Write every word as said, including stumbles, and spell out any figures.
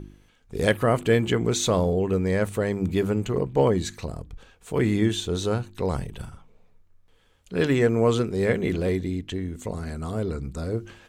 The aircraft engine was sold and the airframe given to a boys' club for use as a glider. Lillian wasn't the only lady to fly an island, though.